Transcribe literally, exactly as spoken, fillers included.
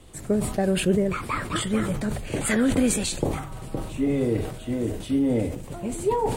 Scoți, dar ușurel, ușurel de tot, să nu-l trezești. Ce, ce, cine? Vezi eu.